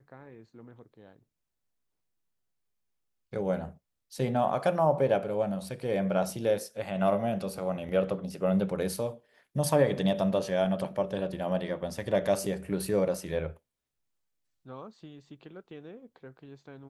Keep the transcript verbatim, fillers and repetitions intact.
acá es lo mejor que hay. Qué bueno. Sí, no, acá no opera, pero bueno, sé que en Brasil es, es enorme, entonces bueno, invierto principalmente por eso. No sabía que tenía tanta llegada en otras partes de Latinoamérica, pensé que era casi exclusivo brasilero. No, sí, sí que lo tiene. Creo que ya está en